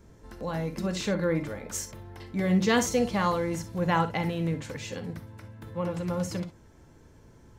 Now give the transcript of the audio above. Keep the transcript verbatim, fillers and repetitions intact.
like with sugary drinks. You're ingesting calories without any nutrition. One of the most important